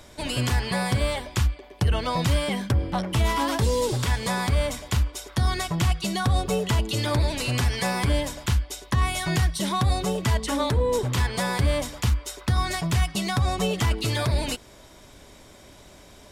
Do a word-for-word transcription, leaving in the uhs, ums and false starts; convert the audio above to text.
Me, nah, nah, yeah. You don't know me, oh yeah. Ooh, nah, nah, yeah. Don't act like you know me, like you know me, nah, nah, yeah. I am not your homie, not your homie, nah, nah, yeah. Don't act like you know me, like you know me.